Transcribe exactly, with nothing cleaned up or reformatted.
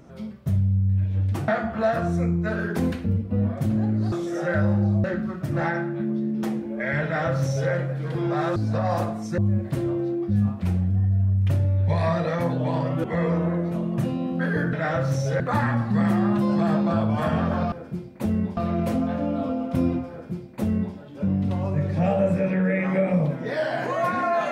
I'm blessed there. Sell paper back, and I said to my thoughts, what a wonderful world. And I said, bah, bah, bah, bah, bah. The colors of the rainbow. Yeah.